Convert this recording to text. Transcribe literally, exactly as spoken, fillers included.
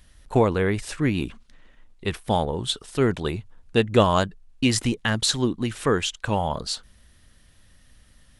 Corollary three. It follows, thirdly, that God is the absolutely first cause.